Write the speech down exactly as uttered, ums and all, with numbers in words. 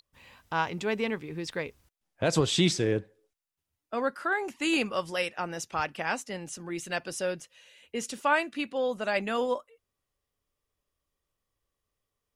Uh, enjoyed the interview. He was great. That's what she said. A recurring theme of late on this podcast in some recent episodes is to find people that I know